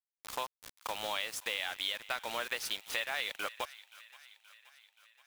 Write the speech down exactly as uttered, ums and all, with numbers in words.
cómo es de abierta, cómo es de sincera y lo,